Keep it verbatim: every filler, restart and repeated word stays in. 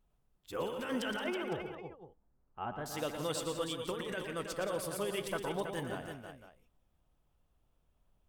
冗談じゃないよ。私がこの仕事にどれだけの力を注いできたと思ってんだい。